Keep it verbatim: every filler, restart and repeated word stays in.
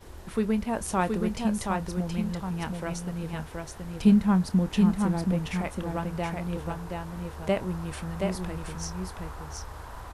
If we went outside, there were ten times more men looking out for us than ever. Ten times more chance of our being tracked or running down than ever. That we knew from the newspapers.